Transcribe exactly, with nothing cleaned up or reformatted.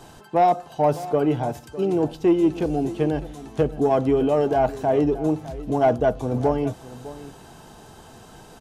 و پاسکاری هست. این نکته ایه که ممکنه پپ گواردیولا رو در خرید اون مردد کنه. با این